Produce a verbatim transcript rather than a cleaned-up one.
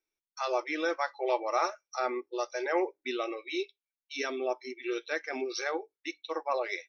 A la vila va col·laborar amb l'Ateneu Vilanoví i amb la Biblioteca Museu Víctor Balaguer.